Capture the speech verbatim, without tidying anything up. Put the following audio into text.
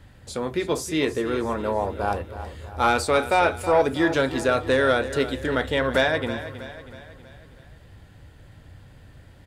So when people see it, they really want to know all about it. Uh, so I thought for all the gear junkies out there, I'd take you through my camera bag and